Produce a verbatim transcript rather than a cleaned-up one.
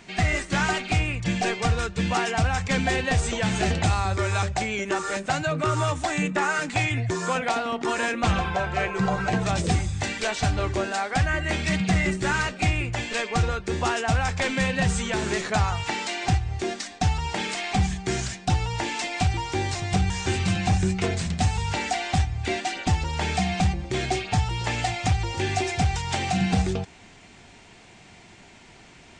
Está aquí, recuerdo tus palabras que me decías, sentado en la esquina pensando cómo fui tan gil, colgado por el mambo que el humo me hizo así, flasheando con la ganas de que estés aquí. Recuerdo tus palabras que me decías, deja.